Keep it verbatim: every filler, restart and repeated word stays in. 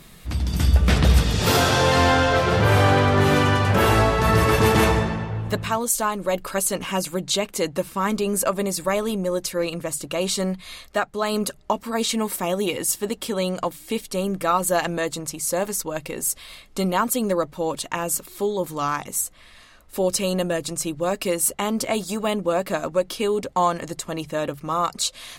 The Palestine Red Crescent has rejected the findings of an Israeli military investigation that blamed operational failures for the killing of fifteen Gaza emergency service workers, denouncing the report as full of lies. fourteen emergency workers and a U N worker were killed on the twenty-third of March